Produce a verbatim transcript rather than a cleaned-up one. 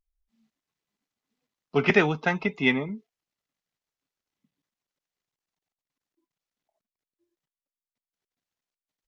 ¿Por qué te gustan? ¿Qué tienen?